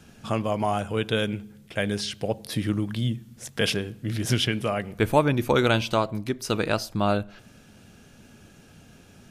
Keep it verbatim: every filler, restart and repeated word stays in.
Machen wir mal heute ein kleines Sportpsychologie-Special, wie wir so schön sagen. Bevor wir in die Folge reinstarten, gibt es aber erstmal